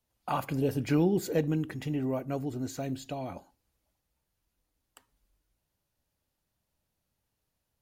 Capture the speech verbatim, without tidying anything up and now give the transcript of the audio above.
After the death of Jules, Edmond continued to write novels in the same style.